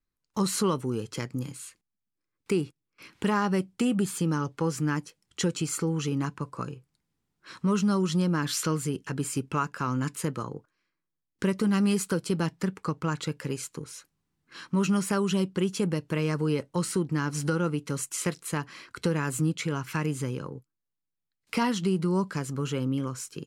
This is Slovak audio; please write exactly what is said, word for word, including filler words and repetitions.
Oslovuje ťa dnes. Ty, práve ty by si mal poznať, čo ti slúži na pokoj. Možno už nemáš slzy, aby si plakal nad sebou. Preto namiesto teba trpko plače Kristus. Možno sa už aj pri tebe prejavuje osudná vzdorovitosť srdca, ktorá zničila farizejov. Každý dôkaz Božej milosti,